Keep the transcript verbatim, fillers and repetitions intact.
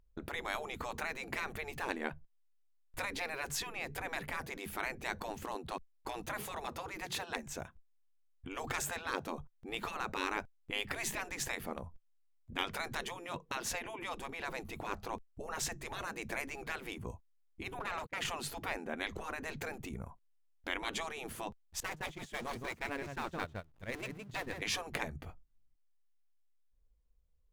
Il primo e unico trading camp in Italia. Tre generazioni e tre mercati differenti a confronto, con tre formatori d'eccellenza. Luca Stellato, Nicola Bara e Cristian Di Stefano. Dal trenta giugno al sei luglio duemilaventiquattro, una settimana di trading dal vivo, in una location stupenda nel cuore del Trentino. Per maggiori info, seguici sui nostri canali social, Trading Generation Camp.